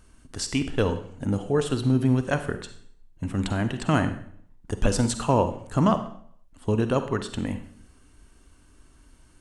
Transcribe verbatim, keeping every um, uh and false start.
the steep hill, and the horse was moving with effort, and from time to time, the peasant's call, "Come up," floated upwards to me.